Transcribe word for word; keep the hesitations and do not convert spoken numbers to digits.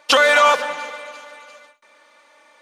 Straight up.